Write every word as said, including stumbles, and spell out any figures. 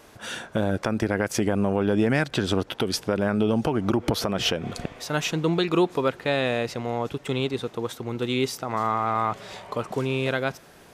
eh, tanti ragazzi che hanno voglia di emergere, soprattutto vi state allenando da un po', che gruppo sta nascendo? Sta nascendo un bel gruppo perché siamo tutti uniti sotto questo punto di vista, ma con alcuni ragazzi